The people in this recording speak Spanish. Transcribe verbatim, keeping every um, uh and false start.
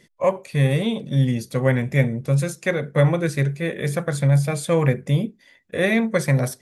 Ok, listo, bueno, entiendo. Entonces, que podemos decir que esa persona está sobre ti, eh, pues en las